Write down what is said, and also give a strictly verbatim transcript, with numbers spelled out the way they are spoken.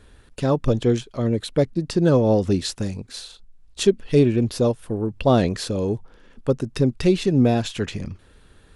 Cowpunchers aren't expected to know all these things. Chip hated himself for replying so, but the temptation mastered him.